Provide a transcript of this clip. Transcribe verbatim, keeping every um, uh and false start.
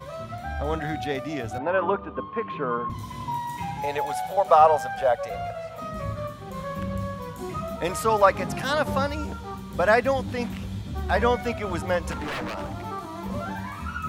I wonder who J D is. And then I looked at the picture, and it was four bottles of Jack Daniels. And so, like, it's kind of funny, but I don't think, I don't think it was meant to be ironic.